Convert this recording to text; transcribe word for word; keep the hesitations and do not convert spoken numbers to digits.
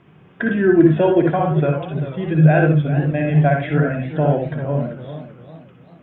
Goodyear would sell the concept, and Stevens Adamson would manufacture and install the components.